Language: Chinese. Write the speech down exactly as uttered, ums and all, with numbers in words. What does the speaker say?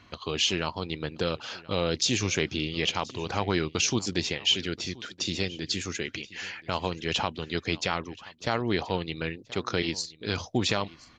合适，然后你们的呃技术水平也差不多，它会有一个数字的显示，就体体现你的技术水平，然后你觉得差不多，你就可以加入，加入以后你们就可以呃互相